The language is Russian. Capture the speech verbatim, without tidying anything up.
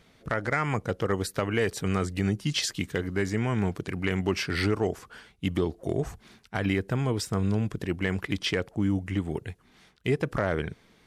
Программа, которая выставляется у нас генетически, когда зимой мы употребляем больше жиров и белков, а летом мы в основном употребляем клетчатку и углеводы. И это правильно.